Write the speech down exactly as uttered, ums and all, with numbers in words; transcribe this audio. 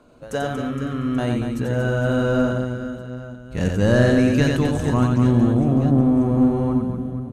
ميتا كذلك تخرجون